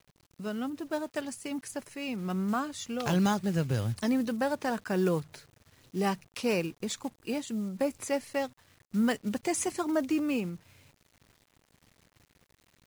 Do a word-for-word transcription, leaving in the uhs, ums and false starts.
ואני לא מדברת על לשים כספים, ממש לא. על מה את מדברת? אני מדברת על הקלות, להקל. יש, יש בית ספר, בתי ספר מדהימים.